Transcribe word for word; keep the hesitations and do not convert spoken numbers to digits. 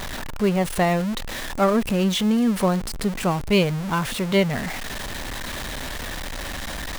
we have found, or occasionally want to drop in after dinner.